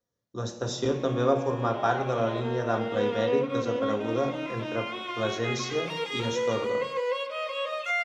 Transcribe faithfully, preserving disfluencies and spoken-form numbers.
L'estació també va formar part de la línia d'ample ibèric desapareguda entre Plasència i Astorga.